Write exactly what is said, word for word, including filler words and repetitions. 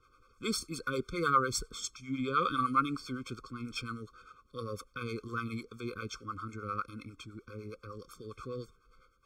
This is a P R S Studio, and I'm running through to the clean channel of a Laney V H one hundred R and into a L four twelve.